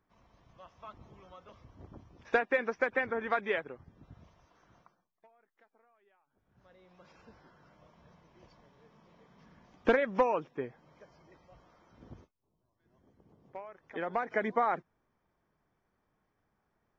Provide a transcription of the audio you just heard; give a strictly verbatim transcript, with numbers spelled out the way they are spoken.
Vaffanculo, madonna. Stai attento, stai attento che ti va dietro. Porca troia. Marimma. Tre volte. Porca. E la barca riparte.